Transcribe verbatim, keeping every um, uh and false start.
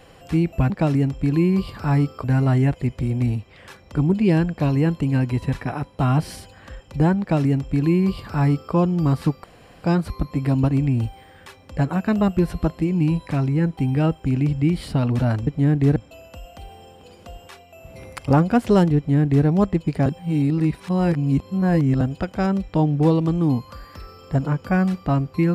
Tipe kalian pilih icon layar T V ini. Kemudian kalian tinggal geser ke atas dan kalian pilih icon masukkan seperti gambar ini. Dan akan tampil seperti ini, kalian tinggal pilih di saluran. Di Langkah selanjutnya di remote T V kalian tekan tombol menu dan akan tampil